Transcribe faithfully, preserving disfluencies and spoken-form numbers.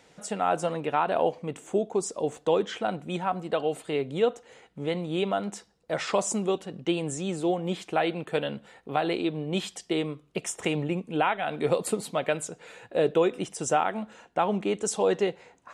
National, sondern gerade auch mit Fokus auf Deutschland. Wie haben die darauf reagiert, wenn jemand erschossen wird, den sie so nicht leiden können, weil er eben nicht dem extrem linken Lager angehört, um es mal ganz äh, deutlich zu sagen. Darum geht es heute.